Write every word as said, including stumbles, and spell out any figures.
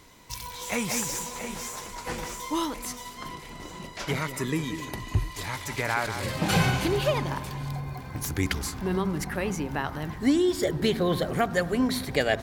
Ace! Ace! What? You have to leave. You have to get out of here. Can you hear that? It's the Beatles. My mum was crazy about them. These Beatles rub their wings together.